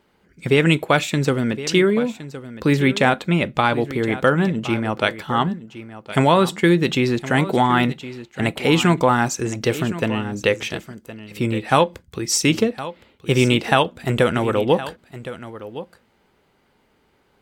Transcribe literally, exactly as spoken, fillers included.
If you have any questions over the material, please reach out to me at bible period bourbon at gmail dot com. And while it's true that Jesus drank wine, an occasional glass is different than an addiction. If you need help, please seek it. If you need help and don't know where to look,